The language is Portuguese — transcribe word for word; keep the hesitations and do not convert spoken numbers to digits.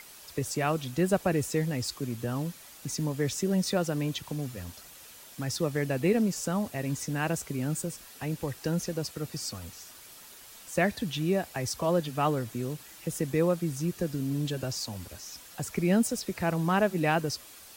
especial de desaparecer na escuridão e se mover silenciosamente como o vento. Mas sua verdadeira missão era ensinar às crianças a importância das profissões. Certo dia, a escola de Valorville recebeu a visita do Ninja das Sombras. As crianças ficaram maravilhadas